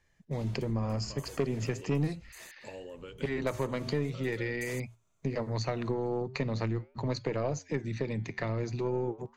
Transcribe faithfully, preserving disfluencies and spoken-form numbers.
o entre más experiencias tiene, eh, la forma en que digiere, digamos, algo que no salió como esperabas es diferente. Cada vez lo,